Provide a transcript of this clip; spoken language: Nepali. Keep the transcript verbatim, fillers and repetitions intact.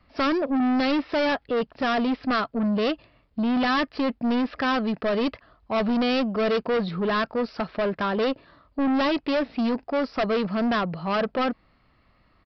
सन् उन्नाइस सय एकचालिसमा उनले लीला चिटनिसका विपरीत अभिनय गरेको झुलाको सफलताले उनलाई त्यस युगको सबैभन्दा भरपर्दो